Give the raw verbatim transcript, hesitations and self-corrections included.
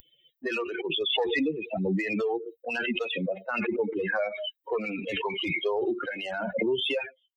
de los recursos fósiles. Estamos viendo una situación bastante compleja con el conflicto Ucrania-Rusia.